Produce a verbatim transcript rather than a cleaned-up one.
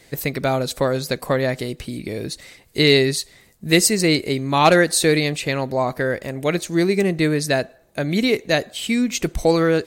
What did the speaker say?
to think about as far as the cardiac A P goes is this is a, a moderate sodium channel blocker, and what it's really going to do is that immediate, that huge depolar,